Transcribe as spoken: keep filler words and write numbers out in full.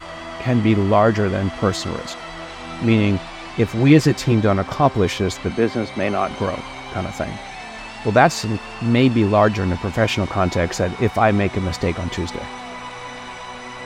can be larger than personal risk. Meaning, if we as a team don't accomplish this, the business may not grow, kind of thing. Well, that's maybe larger in the professional context than if I make a mistake on Tuesday.